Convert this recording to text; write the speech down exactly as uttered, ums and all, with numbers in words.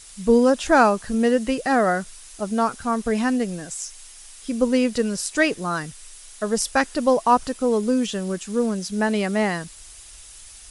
Boulatruelle committed the error of not comprehending this. He believed in the straight line, a respectable optical illusion which ruins many a man.